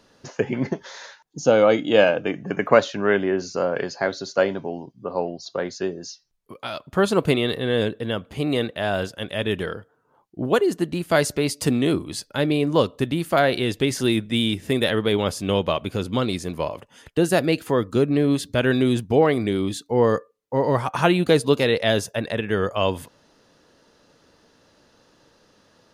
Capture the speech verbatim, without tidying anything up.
thing. So I, yeah, the the question really is uh, is how sustainable the whole space is. Uh, personal opinion, in a, an opinion as an editor, what is the DeFi space to news? I mean, look, the DeFi is basically the thing that everybody wants to know about because money's involved. Does that make for good news, better news, boring news, or or, or how do you guys look at it as an editor of?